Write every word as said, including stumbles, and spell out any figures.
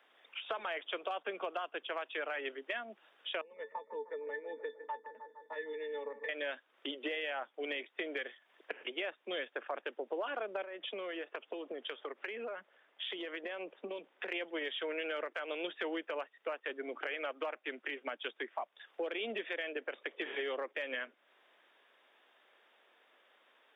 S-a mai accentuat încă o dată ceva ce era evident, și anume faptul că în mai multe state ai Uniunii Europene ideea unei extinderi spre est nu este foarte populară, dar aici nu este absolut nicio surpriză și evident nu trebuie și Uniunea Europeană nu se uită la situația din Ucraina doar prin prisma acestui fapt. Ori indiferent de perspectivele europene